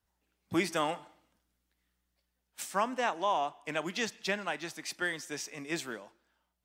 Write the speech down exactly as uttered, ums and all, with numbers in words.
Please don't. From that law, and we just, Jen and I just experienced this in Israel.